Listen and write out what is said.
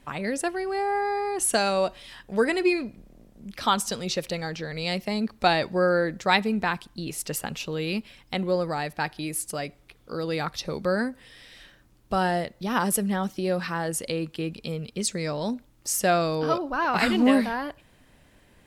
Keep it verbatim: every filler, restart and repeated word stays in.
fires everywhere. So we're going to be constantly shifting our journey, I think, but we're driving back east essentially, and we'll arrive back east like early October. But yeah, as of now, Theo has a gig in Israel. So oh wow, I didn't know that.